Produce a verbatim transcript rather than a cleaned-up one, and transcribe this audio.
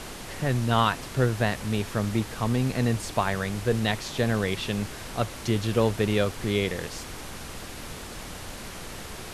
cannot prevent me from becoming and inspiring the next generation of digital video creators.